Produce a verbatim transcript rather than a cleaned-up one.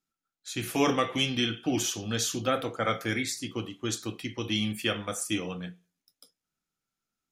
Si forma quindi il pus, un essudato caratteristico di questo tipo di infiammazione.